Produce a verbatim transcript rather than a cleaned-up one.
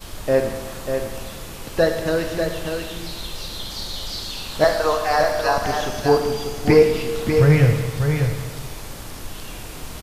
And, and that tells you, that tells you, that little ad stop is supporting bitch, bitch. Freedom, freedom.